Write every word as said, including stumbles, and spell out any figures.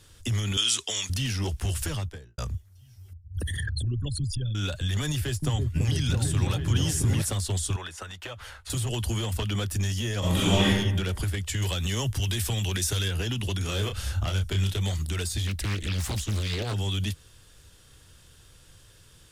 Les meneuses ont dix jours pour faire appel. Sur le plan social, les manifestants, mille selon la police, mille cinq cents selon les syndicats, se sont retrouvés en fin de matinée hier devant la grille de la préfecture à Niort pour défendre les salaires et le droit de grève, à l'appel notamment de la C G T et des forces ouvrières avant de définir